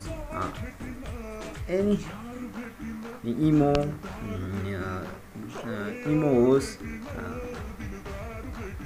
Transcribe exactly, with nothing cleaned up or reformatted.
啊，哎，你一摸，嗯，呃，呃，一摸五十啊。